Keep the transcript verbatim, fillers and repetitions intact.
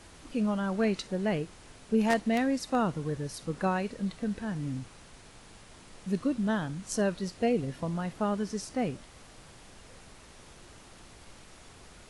On our way to the lake, we had Mary's father with us for guide and companion. The good man served as bailiff on my father's estate.